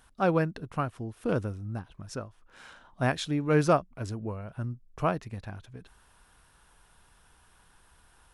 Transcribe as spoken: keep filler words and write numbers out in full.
I went a trifle further than that myself. I actually rose up, as it were, and tried to get out of it.